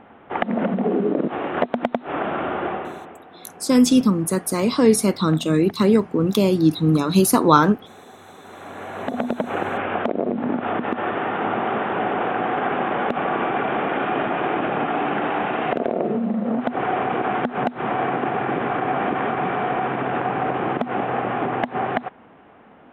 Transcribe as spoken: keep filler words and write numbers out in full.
上次同侄仔去石塘咀體育館嘅兒童遊戲室玩，